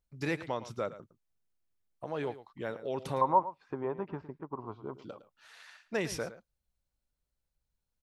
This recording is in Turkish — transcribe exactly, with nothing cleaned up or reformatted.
direkt mantı derdim. Ama yok. Yani ortalama seviyede kesinlikle kuru fasulye pilav. Neyse.